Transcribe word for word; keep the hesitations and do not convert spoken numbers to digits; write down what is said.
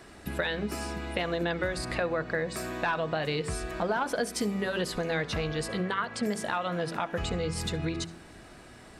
Friends, family members, co-workers, battle buddies, allows us to notice when there are changes and not to miss out on those opportunities to reach